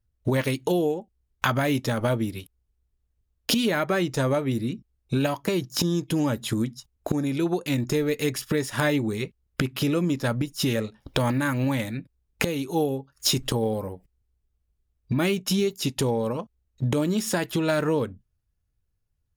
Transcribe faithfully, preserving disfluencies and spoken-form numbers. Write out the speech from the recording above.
wek i-o aba ite aba abiri. Ki aba ite aba abiri, loke icingi tung acuc kun ilubo Entebbe Express Highway pi kilomita abicel tona ang'wen ka i-o Chitoro. Ma itye Chitoro, donyi Circular Road.